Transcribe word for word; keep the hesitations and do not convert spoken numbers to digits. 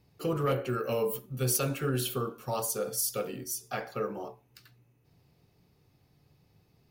co-director of the Centers for Process Studies at Claremont.